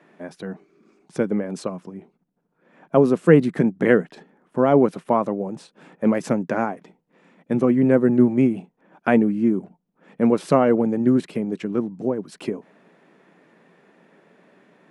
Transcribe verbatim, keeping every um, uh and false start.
Master, said the man softly, I was afraid you couldn't bear it, for I was a father once, and my son died. And though you never knew me, I knew you, and was sorry when the news came that your little boy was killed.